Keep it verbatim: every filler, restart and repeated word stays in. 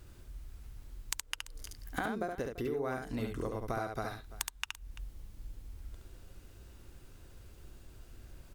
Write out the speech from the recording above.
Amba pɛpewa na adua papaapa.